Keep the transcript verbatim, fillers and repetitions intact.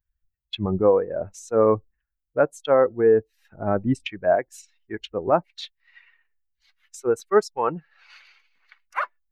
to Mongolia. So let's start with uh, these two bags here to the left. So this first one